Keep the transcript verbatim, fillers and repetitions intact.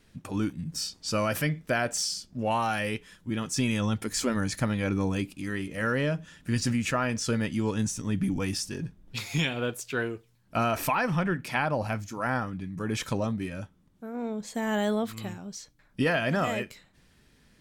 pollutants. So I think that's why we don't see any Olympic swimmers coming out of the Lake Erie area, because if you try and swim it, you will instantly be wasted. Yeah, that's true. Uh, five hundred cattle have drowned in British Columbia. Oh, sad. I love mm. cows. Yeah, I know. It,